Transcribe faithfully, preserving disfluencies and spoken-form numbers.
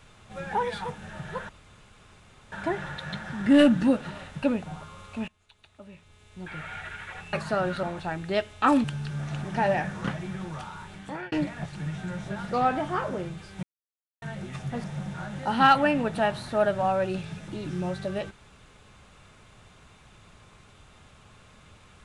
Come here. Good boy. Come here. Come here. Over here. Okay. Accelerate one more time. Dip. Um. Okay there. Let's go on to hot wings. A hot wing, which I've sort of already eaten most of it.